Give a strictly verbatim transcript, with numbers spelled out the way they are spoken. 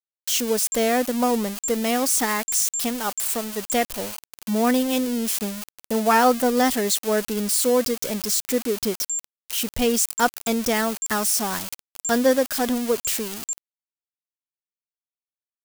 She was there the moment the mail sacks came up from the depot, morning and evening, and while the letters were being sorted and distributed, she paced up and down outside, under the cottonwood tree,